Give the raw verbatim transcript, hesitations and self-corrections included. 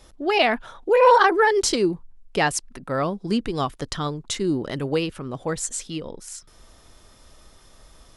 Where? Where'll I run to?" gasped the girl, leaping off the tongue to and away from the horse's heels.